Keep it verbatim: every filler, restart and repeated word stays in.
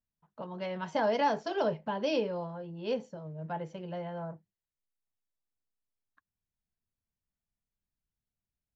Como que demasiado, era solo espadeo y eso, me parece Gladiador.